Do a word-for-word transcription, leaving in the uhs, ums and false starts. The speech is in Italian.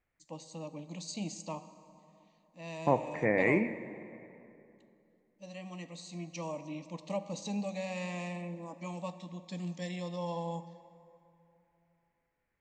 risposta da quel grossista. Ok. Eh, però vedremo nei prossimi giorni. Purtroppo, essendo che abbiamo fatto tutto in un periodo